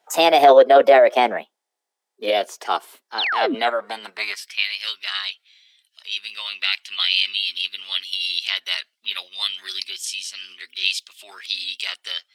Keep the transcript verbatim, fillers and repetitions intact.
Tannehill with no Derrick Henry. Yeah, it's tough. I, I've never been the biggest Tannehill guy, even going back to Miami, and even when he had that, you know, one really good season under Gase before he got the